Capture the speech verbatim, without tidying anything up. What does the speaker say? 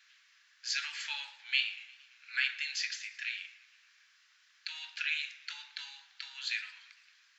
zero four May nineteen sixty-three, two three two two two zero.